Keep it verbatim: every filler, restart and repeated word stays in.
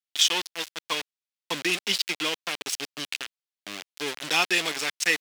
Shows ausverkauft, von denen ich geglaubt habe, es wird nie klappen. So, und da hat er immer gesagt, safe,